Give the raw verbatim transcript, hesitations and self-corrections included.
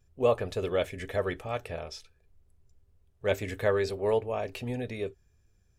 Welcome to the Refuge Recovery Podcast. Refuge Recovery is a worldwide community of